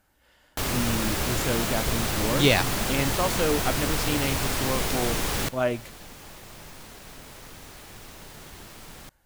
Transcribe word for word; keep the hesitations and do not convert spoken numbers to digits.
the Russo-Japanese War. Yeah. And it's also, I've never seen a historical, like,